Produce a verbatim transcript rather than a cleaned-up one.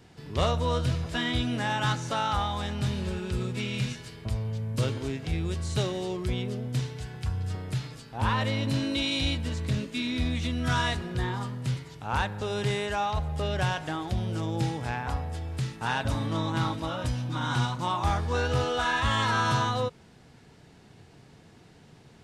Love was a thing that I saw in the movies, but with you it's so real. I didn't need this confusion right now. I'd put it off, but I don't know how. I don't know how much my heart will allow.